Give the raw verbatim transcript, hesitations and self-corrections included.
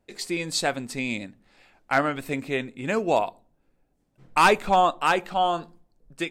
sixteen, seventeen, I remember thinking, you know what? I can't, I can't